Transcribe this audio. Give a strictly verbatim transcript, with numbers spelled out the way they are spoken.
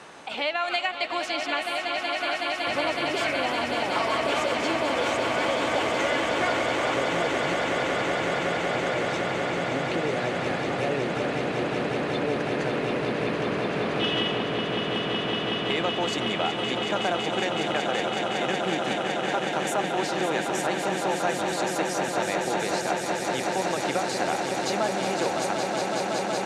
平和を願って行進します。平和行進にはみっかから国連で開かれる エヌピーティー 核拡散防止条約再検討会議に出席するため神戸した日本の被爆者らいちまんにん以上が参加しました。